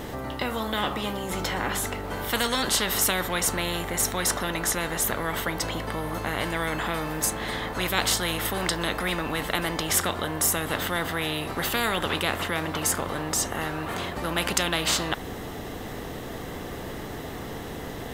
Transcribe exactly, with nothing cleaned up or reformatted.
It will not be an easy task. For the launch of Sarah Voice Me, this voice cloning service that we're offering to people uh, in their own homes, we've actually formed an agreement with M N D Scotland so that for every referral that we get through M N D Scotland, um, we'll make a donation.